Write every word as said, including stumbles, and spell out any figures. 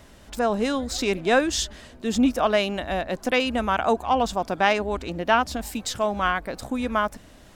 Wel heel serieus, dus niet alleen uh, het trainen, maar ook alles wat erbij hoort. Inderdaad zijn fiets schoonmaken, het goede materiaal.